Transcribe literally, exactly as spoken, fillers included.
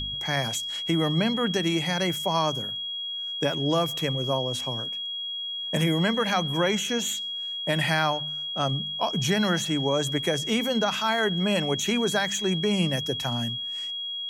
past. He remembered that he had a father that loved him with all his heart. And he remembered how gracious and how um, generous he was, because even the hired men, which he was actually being at the time,